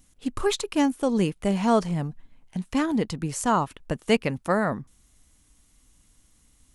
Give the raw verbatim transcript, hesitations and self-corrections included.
He pushed against the leaf that held him and found it to be soft but thick and firm.